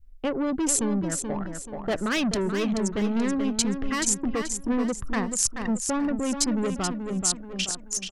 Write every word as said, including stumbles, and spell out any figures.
It will be seen, therefore, that my duty has been merely to pass the bits through the press conformably to the above instructions.